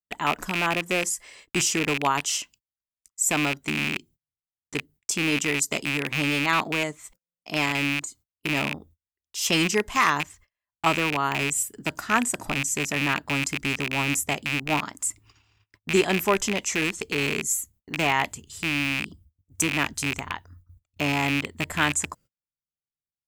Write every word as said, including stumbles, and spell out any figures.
outcome out of this, be sure to watch some of the the teenagers that you're hanging out with and, you know, change your path. Otherwise, the consequences are not going to be the ones that you want. The unfortunate truth is that he did not do that. And the consequence